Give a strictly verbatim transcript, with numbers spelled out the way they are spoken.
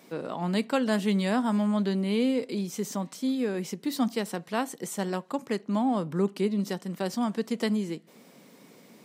Euh, en école d'ingénieur, à un moment donné, il s'est senti, euh, il s'est plus senti à sa place, et ça l'a complètement euh, bloqué d'une certaine façon, un peu tétanisé.